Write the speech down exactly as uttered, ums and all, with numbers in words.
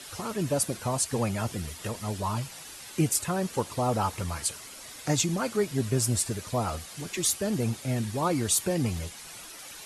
Cloud investment costs going up and you don't know why? It's time for Cloud Optimizer. As you migrate your business to the cloud, what you're spending and why you're spending it